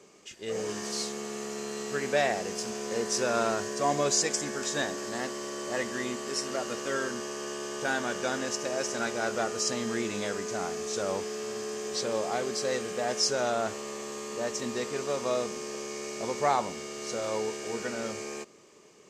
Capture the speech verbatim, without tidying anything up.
is pretty bad. It's it's uh it's almost sixty percent, and that that agreed. This is about the third time I've done this test, and I got about the same reading every time. So so I would say that that's uh that's indicative of a of a problem. So we're gonna